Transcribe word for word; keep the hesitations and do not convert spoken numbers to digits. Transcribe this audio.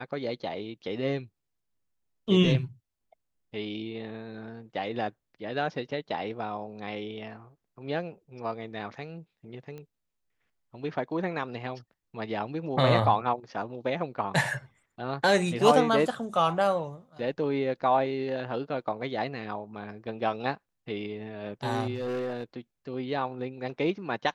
nó có giải chạy chạy đêm. Ừ. Chạy đêm thì ờ, chạy là giải đó sẽ sẽ chạy vào ngày ờ, không nhớ vào ngày nào, tháng hình như tháng không biết phải cuối tháng năm này không, mà giờ không biết mua vé Ờ. còn không, sợ mua vé không còn đó. Ờ thì Thì cuối tháng thôi năm để chắc không còn đâu. để tôi coi thử coi còn cái giải nào mà gần gần á thì ờ, À. tôi ờ, tôi tôi với ông liên đăng ký, mà chắc